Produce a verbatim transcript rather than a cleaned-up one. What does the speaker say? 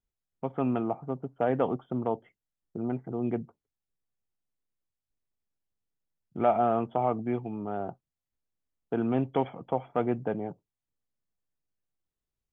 فصل من اللحظات السعيدة وإكس مراتي، فيلمين حلوين جدا. لا أنصحك بيهم، آه، فيلمين تحف- تحفة جدا يعني.